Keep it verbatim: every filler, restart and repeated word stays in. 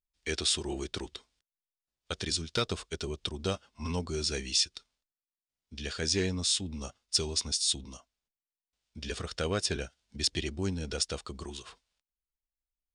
Это суровый труд. От результатов этого труда многое зависит. Для хозяина судна – целостность судна. Для фрахтователя – бесперебойная доставка грузов.